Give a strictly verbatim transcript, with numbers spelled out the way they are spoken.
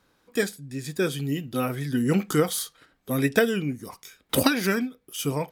Est des États-Unis, dans la ville de Yonkers, dans l'État de New York. Trois jeunes se rencontrent